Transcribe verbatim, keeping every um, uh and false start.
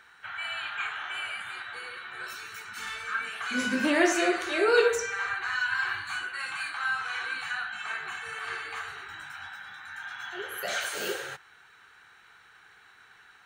They're so cute. Sexy.